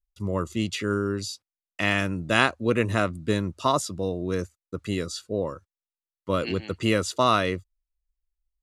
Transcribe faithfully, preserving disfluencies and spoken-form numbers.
more features, and that wouldn't have been possible with the P S four. But mm-hmm. with the P S five,